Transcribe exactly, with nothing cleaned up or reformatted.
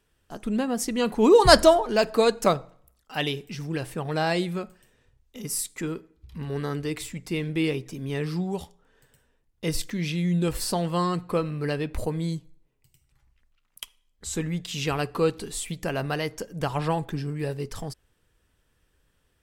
a tout de même assez bien couru. On attend la cote. Allez, je vous la fais en live. Est-ce que mon index U T M B a été mis à jour? Est-ce que j'ai eu neuf cent vingt comme me l'avait promis celui qui gère la cote suite à la mallette d'argent que je lui avais transmise?